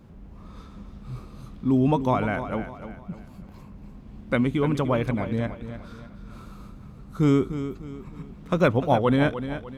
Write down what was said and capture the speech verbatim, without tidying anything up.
รู้มาก่อนแหละแต่แต่ไม่คิดว่ามันจะไวขนาดนี้คือถ้าเกิดผมออกวันนี้